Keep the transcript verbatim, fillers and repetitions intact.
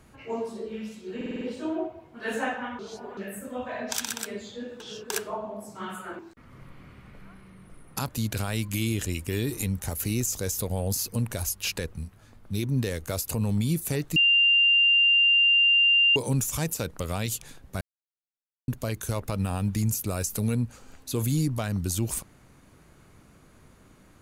und in die richtige Richtung. Und deshalb haben wir letzte Woche entschieden, jetzt Schritt für Schritt Lockerungsmaßnahmen. Ab die drei G Regel in Cafés, Restaurants und Gaststätten. Neben der Gastronomie fällt die und Freizeitbereich bei und bei körpernahen Dienstleistungen sowie beim Besuch